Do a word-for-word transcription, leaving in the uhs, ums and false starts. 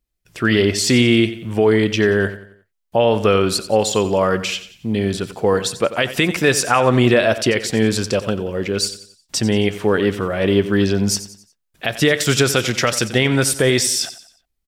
three A C, Voyager, all of those also large news, of course. But I think this Alameda F T X news is definitely the largest to me for a variety of reasons. F T X was just such a trusted name in the space.